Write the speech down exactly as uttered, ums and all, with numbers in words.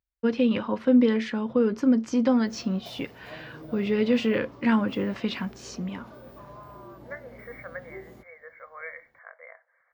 多天以后分别的时候会有这么激动的情绪，我觉得就是让我觉得非常奇妙。